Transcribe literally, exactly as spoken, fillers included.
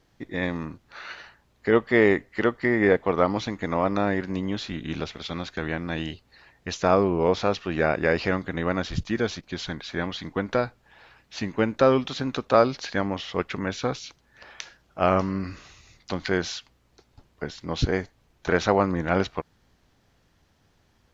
Em, creo que, creo que acordamos en que no van a ir niños y, y las personas que habían ahí estado dudosas, pues ya, ya dijeron que no iban a asistir, así que se- seríamos cincuenta cincuenta adultos en total, seríamos ocho mesas. Am, entonces, pues no sé, tres aguas minerales por